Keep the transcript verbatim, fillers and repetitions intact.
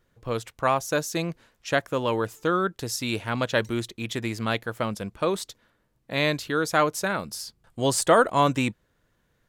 Post-processing, check the lower third to see how much I boost each of these microphones in post, and here's how it sounds. We'll start on the